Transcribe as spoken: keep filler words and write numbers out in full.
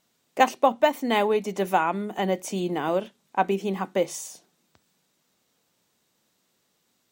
Gall bopeth newid i dy fam yn y tŷ nawr, a bydd hi'n hapus.